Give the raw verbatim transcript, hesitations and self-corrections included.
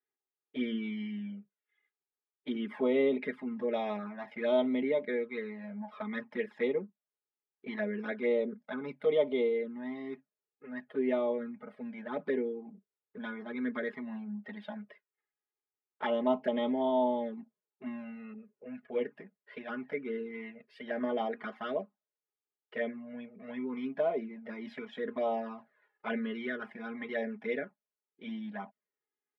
y, y fue el que fundó la, la ciudad de Almería, creo que Mohamed tercero, y la verdad que es una historia que no he, no he estudiado en profundidad, pero la verdad que me parece muy interesante. Además tenemos un, un fuerte gigante que se llama la Alcazaba, que es muy, muy bonita, y desde ahí se observa Almería, la ciudad de Almería entera, y la